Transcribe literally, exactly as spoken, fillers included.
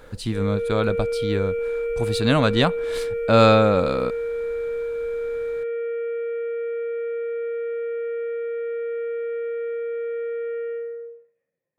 La partie euh, professionnelle, on va dire. Euh...